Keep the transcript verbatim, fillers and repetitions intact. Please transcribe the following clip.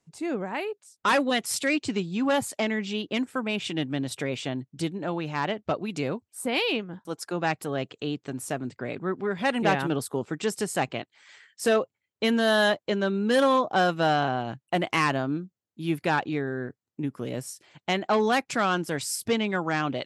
too, right? I went straight to the U S Energy Information Administration. Didn't know we had it, but we do. Same. Let's go back to like eighth and seventh grade. We're we're heading back yeah. to middle school for just a second. So in the in the middle of uh, an atom, you've got your nucleus, and electrons are spinning around it.